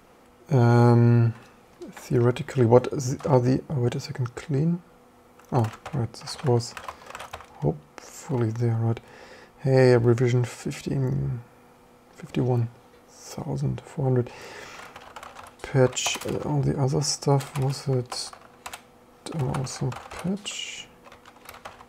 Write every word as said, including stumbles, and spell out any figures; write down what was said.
Um, theoretically, what is the, are the... Oh, wait a second, clean? Oh, right, this was hopefully there, right? Hey, revision fifteen, fifty-one thousand four hundred. Patch, uh, all the other stuff, was it also patch?